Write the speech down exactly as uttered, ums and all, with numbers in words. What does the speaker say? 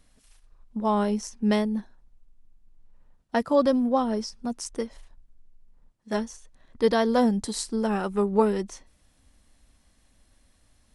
Wise men. I call them wise, not stiff. Thus did I learn to slur over words.